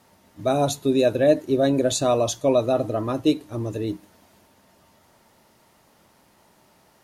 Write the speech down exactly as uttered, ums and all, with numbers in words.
Va estudiar dret i va ingressar a l'Escola d'Art Dramàtic a Madrid.